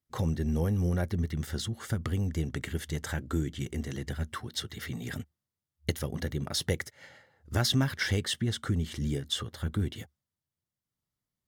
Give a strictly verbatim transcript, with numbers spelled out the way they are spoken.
kommende neun Monate mit dem Versuch verbringen, den Begriff der Tragödie in der Literatur zu definieren. Etwa unter dem Aspekt: Was macht Shakespeares König Lear zur Tragödie?